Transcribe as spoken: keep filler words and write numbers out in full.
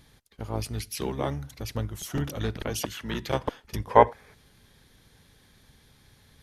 Der Rasen ist so lang, dass man gefühlt alle dreißig Meter den Korb